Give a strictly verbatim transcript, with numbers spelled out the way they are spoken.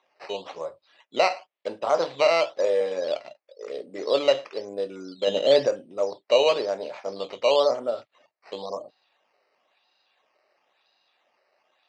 شوية. لأ، أنت عارف بقى آآ بيقول لك إن البني آدم لو اتطوّر يعني إحنا بنتطوّر إحنا في مر